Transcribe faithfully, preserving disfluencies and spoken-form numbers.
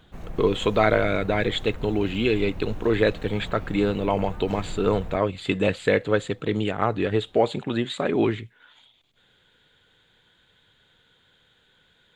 Eu sou da área, da área de tecnologia e aí tem um projeto que a gente está criando lá, uma automação e tal, e se der certo vai ser premiado, e a resposta inclusive sai hoje.